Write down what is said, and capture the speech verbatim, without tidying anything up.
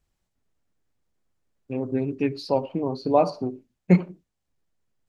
Meu Deus, não teve sorte não, se lascou.